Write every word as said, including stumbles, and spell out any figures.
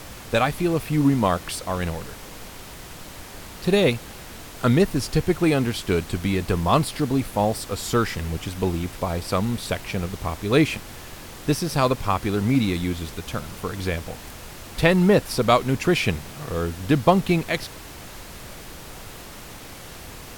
that I feel a few remarks are in order. Today, a myth is typically understood to be a demonstrably false assertion which is believed by some section of the population. This is how the popular media uses the term. For example, ten myths about nutrition, or debunking ex-